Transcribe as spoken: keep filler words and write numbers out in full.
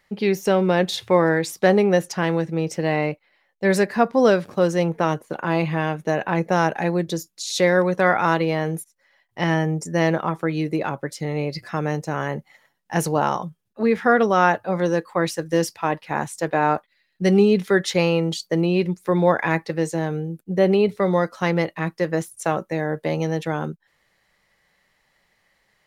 Thank you so much for spending this time with me today. There's a couple of closing thoughts that I have that I thought I would just share with our audience and then offer you the opportunity to comment on as well. We've heard a lot over the course of this podcast about the need for change, the need for more activism, the need for more climate activists out there banging the drum.